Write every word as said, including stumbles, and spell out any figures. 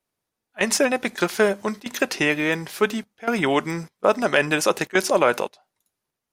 Einzelne Begriffe und die Kriterien für die Perioden werden am Ende des Artikels erläutert.